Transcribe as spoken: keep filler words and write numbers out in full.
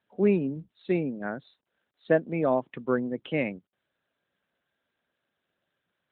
queen, seeing us, sent me off to bring the king.